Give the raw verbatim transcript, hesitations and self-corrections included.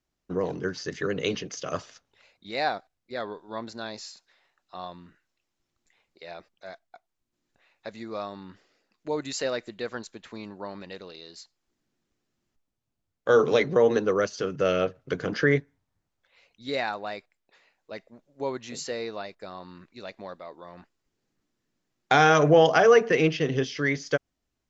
Rome. There's if you're in ancient stuff. Yeah, yeah, R Rome's nice. Um, yeah. Uh, have you um, what would you say like the difference between Rome and Italy is? Or like Rome and the rest of the the country. Yeah, like like what would you say like um you like more about Rome? Uh, well, I like the ancient history stuff.